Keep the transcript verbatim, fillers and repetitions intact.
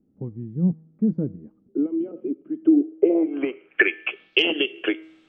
Provision, qu'est-ce à dire? L'ambiance est plutôt électrique. Électrique.